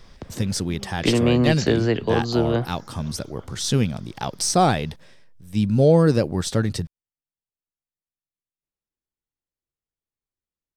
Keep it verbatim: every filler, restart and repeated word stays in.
things that we attach to our identity, that are outcomes that we're pursuing on the outside, the more that we're starting to